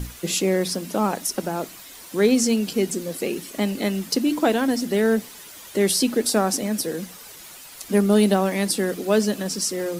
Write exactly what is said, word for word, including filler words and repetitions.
to share some thoughts about raising kids in the faith. And and to be quite honest, their their secret sauce answer, their million dollar answer wasn't necessarily